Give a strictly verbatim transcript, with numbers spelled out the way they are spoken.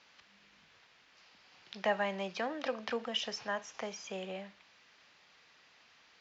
давай найдем друг друга шестнадцатая серия